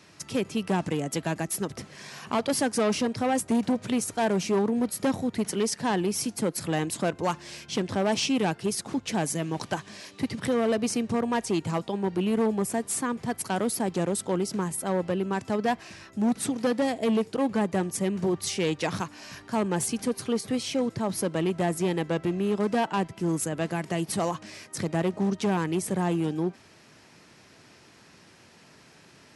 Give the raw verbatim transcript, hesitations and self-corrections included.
ქეთი გაბრიაძე გაგაცნობთ. ავტოსაგზაო შემთხვევას დიდუფლის წყაროში ორმოცდახუთი წლის ქალი სიცოცხლე ემსხვერპლა. შემთხვევა შირაქის ქუჩაზე მოხდა. თვითმხილველების ინფორმაციით ავტომობილი, რომელსაც სამთაწყარო საჯარო სკოლის მასწავლებელი მართავდა, მოცურდა და ელექტროგადამცემ ბუთს შეეჯახა. ქალმა სიცოცხლისთვის შეუთავსებელი დაზიანებები მიიღო და ადგილზევე გარდაიცვალა. ცხედარი გურჯაანის რაიონულ